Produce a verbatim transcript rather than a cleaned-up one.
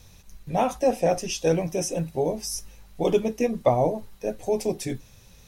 Nach der Fertigstellung des Entwurfs wurde mit dem Bau der Prototyp